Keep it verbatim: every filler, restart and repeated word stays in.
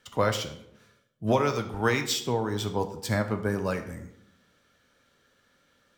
Question. What are the great stories about the Tampa Bay Lightning?